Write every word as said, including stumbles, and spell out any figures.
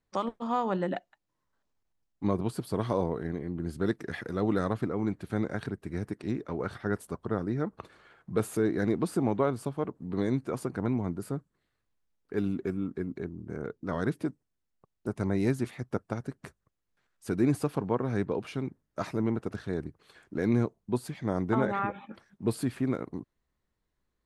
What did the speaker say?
ابطالها ولا لا؟ ما تبص بصراحة، اه يعني بالنسبة لك إح- الأول اعرفي الأول أنت فين آخر اتجاهاتك إيه، أو آخر حاجة تستقر عليها. بس يعني بص، موضوع السفر بما إن أنت أصلا كمان مهندسة، ال ال ال ال لو عرفت تتميزي في حتة بتاعتك، صدقني السفر بره هيبقى اوبشن احلى مما تتخيلي. لان بصي احنا اه عندنا انا احنا، عارفه. بصي فينا